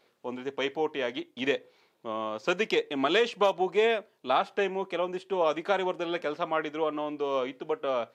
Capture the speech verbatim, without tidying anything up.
ಒಂದು ರೀತಿ ಪೈಪೋಟಿಯಾಗಿ ಇದೆ. ಸದ್ಯಕ್ಕೆ ಮಲ್ಲೇಶ್ ಬಾಬುಗೆ ಲಾಸ್ಟ್ ಟೈಮು ಕೆಲವೊಂದಿಷ್ಟು ಅಧಿಕಾರಿ ವರ್ಗದಲ್ಲೆಲ್ಲ ಕೆಲಸ ಮಾಡಿದ್ರು ಅನ್ನೋ ಒಂದು ಇತ್ತು, ಬಟ್